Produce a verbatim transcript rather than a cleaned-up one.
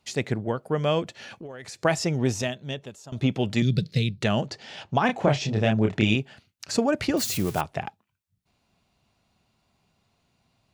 they could work remote, or expressing resentment that some people do, but they don't. My question to them would be, so what appeals to you about that?